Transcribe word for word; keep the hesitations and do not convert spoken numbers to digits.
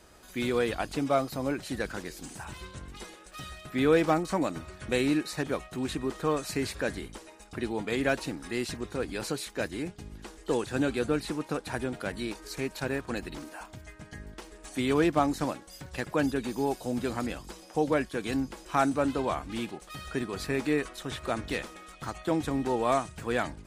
브이오에이 아침 방송을 시작하겠습니다. 브이오에이 방송은 매일 새벽 두 시부터 세 시까지, 그리고 매일 아침 네 시부터 여섯 시까지, 또 저녁 여덟 시부터 자정까지 세 차례 보내드립니다. 브이오에이 방송은 객관적이고 공정하며 포괄적인 한반도와 미국, 그리고 세계 소식과 함께 각종 정보와 교양,